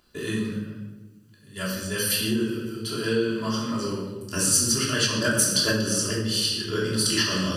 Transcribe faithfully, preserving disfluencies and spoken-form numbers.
ja, wir sehr viel virtuell machen. Also das ist inzwischen eigentlich schon mehr als ein Trend, das ist eigentlich äh, Industriestandard.